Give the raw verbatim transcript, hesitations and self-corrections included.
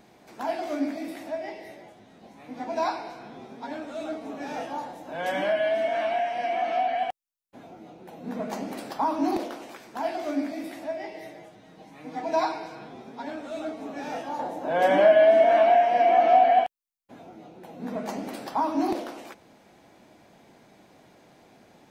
来个女的，哎，你干嘛的？哎呀，哎，啊，不，来个女的，哎，你干嘛的？哎呀，哎，啊，不。